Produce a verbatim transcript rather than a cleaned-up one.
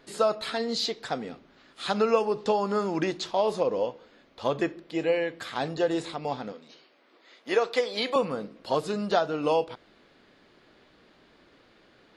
그래서 탄식하며 하늘로부터 오는 우리 처소로 덧입기를 간절히 사모하노니 이렇게 입음은 벗은 자들로